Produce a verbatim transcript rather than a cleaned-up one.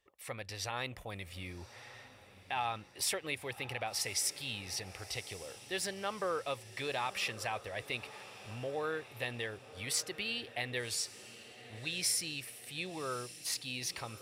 from a design point of view, um, certainly if we're thinking about, say, skis in particular, there's a number of good options out there. I think more than there used to be, and there's we see fewer skis come